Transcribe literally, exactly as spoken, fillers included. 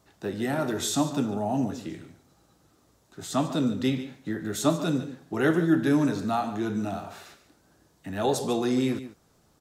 that, yeah, there's something wrong with you. There's something deep, you're, there's something, whatever you're doing is not good enough. And Ellis believed